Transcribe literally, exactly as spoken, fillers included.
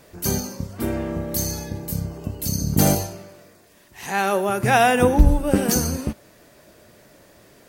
How I got over